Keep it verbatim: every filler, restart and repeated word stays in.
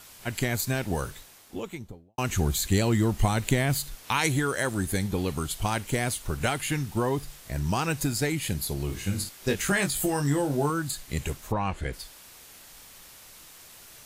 Podcast Network. Looking to launch or scale your podcast? I Hear Everything delivers podcast production, growth, and monetization solutions that transform your words into profit.